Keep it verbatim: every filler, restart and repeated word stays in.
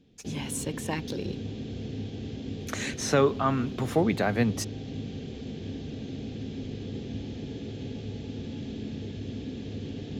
Yes, exactly. So, um, before we dive into